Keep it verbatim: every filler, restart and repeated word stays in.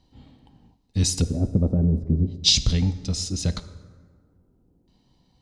ist das Erste, was einem ins Gesicht springt. Das ist ja